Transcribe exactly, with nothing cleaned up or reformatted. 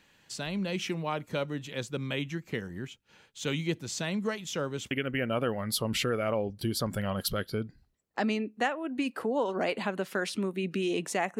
Same nationwide coverage as the major carriers, so you get the same great service. There's going to be another one, so I'm sure that'll do something unexpected. I mean, that would be cool, right? Have the first movie be exactly